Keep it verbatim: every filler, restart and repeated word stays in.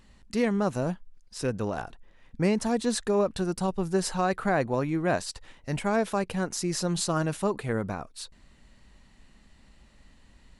"Dear mother," said the lad, "mayn't I just go up to the top of this high crag while you rest, and try if I can't see some sign of folk hereabouts?"